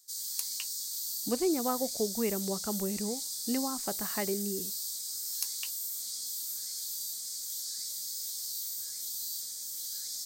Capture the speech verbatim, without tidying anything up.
Mũthenya wa gũkũngũĩra mwaka mwerũ nĩ wa bata harĩ niĩ.